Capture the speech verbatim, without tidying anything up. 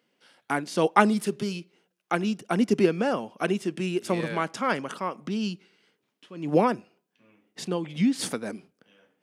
And so I need to be, I need, I need to be a male. I need to be someone yeah. of my time. I can't be twenty-one. Mm. It's no use for them.